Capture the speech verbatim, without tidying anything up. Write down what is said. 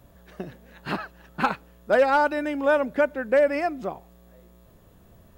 they, I didn't even let them cut their dead ends off.